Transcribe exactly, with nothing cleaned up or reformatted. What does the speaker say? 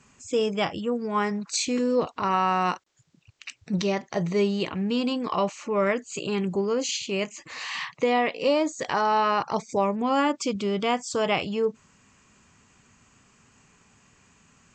say that you want to uh get the meaning of words in Google Sheets, there is a, a formula to do that, so that you